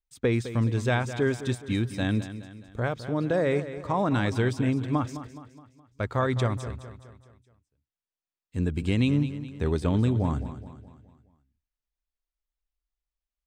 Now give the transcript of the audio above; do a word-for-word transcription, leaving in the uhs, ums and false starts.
space from disasters, disputes, and, perhaps one day, colonizers named Musk, by Kari Johnson. In the beginning, there was only one.